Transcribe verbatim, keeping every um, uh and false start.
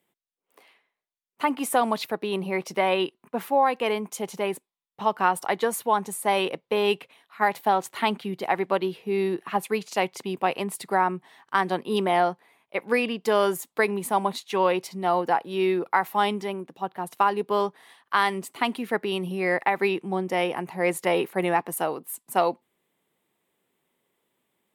Thank you so much for being here today. Before I get into today's podcast, I just want to say a big heartfelt thank you to everybody who has reached out to me by Instagram and on email. It really does bring me so much joy to know that you are finding the podcast valuable, and thank you for being here every Monday and Thursday for new episodes. So